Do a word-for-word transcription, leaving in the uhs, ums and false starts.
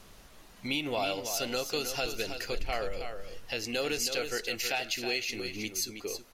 Meanwhile, Sonoko's husband, Kotaro, has noticed of her infatuation with Mitsuko.